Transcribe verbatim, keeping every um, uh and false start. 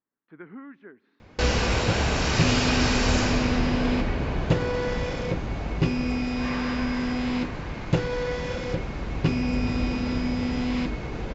To the Hoosiers.